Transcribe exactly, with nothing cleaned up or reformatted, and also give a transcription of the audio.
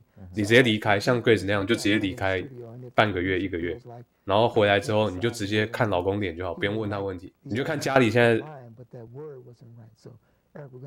你直接离开，像 Grace 那样就直接离开半个月一个月，然后回来之后你就直接看老公脸就好，不用问他问题，你就看家里现在